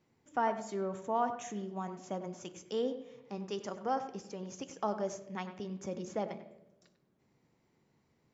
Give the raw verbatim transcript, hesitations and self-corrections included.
five zero four three one seven six A, and date of birth is twenty-sixth August nineteen thirty-seven.